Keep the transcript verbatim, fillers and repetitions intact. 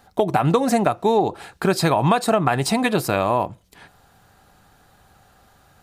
꼭 남동생 같고 그래서 제가 엄마처럼 많이 챙겨줬어요.